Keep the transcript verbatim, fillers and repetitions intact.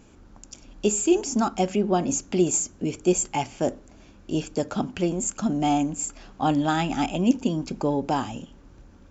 IT seems not everyone is pleased with this effort if the complaints comments online are anything to go by